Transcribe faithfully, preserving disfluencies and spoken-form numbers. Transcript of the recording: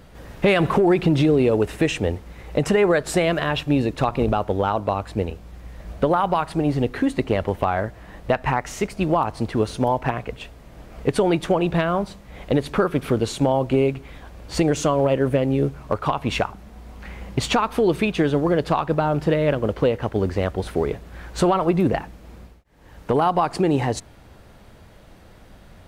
Hey, I'm Corey Congilio with Fishman, and today we're at Sam Ash Music talking about the Loudbox Mini. The Loudbox Mini is an acoustic amplifier that packs sixty watts into a small package. It's only twenty pounds, and it's perfect for the small gig, singer-songwriter venue, or coffee shop. It's chock full of features, and we're going to talk about them today, and I'm going to play a couple examples for you. So why don't we do that? The Loudbox Mini has